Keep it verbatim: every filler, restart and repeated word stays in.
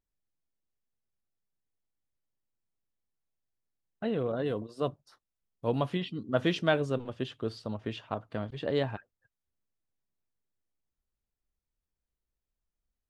ايوه ايوه بالظبط. هو ما فيش ما فيش مغزى، ما فيش قصه، ما فيش حبكه، ما فيش اي حاجه.